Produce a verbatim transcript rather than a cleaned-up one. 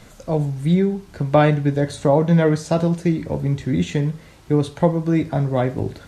of view, combined with the extraordinary subtlety of intuition, he was probably unrivalled.